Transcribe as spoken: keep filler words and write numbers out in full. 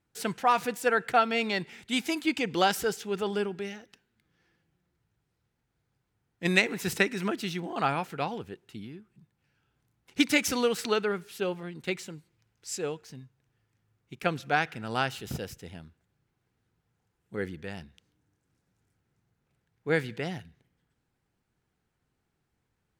some prophets that are coming, and do you think you could bless us with a little bit? And Naaman says, take as much as you want. I offered all of it to you. He takes a little slither of silver and takes some silks, and he comes back, and Elisha says to him, where have you been? Where have you been?